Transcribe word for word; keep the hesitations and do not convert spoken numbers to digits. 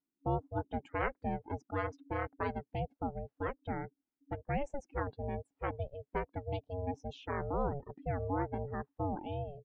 Both looked attractive as glanced back by the faithful reflector, but Grace's countenance had the effect of making Missus Charmon appear more than her full age.